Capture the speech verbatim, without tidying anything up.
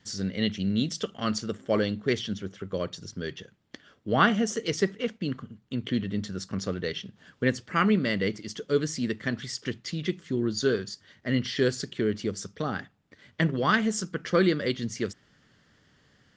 and Energy needs to answer the following questions with regard to this merger. Why has the S F F been included into this consolidation when its primary mandate is to oversee the country's strategic fuel reserves and ensure security of supply? And why has the Petroleum Agency of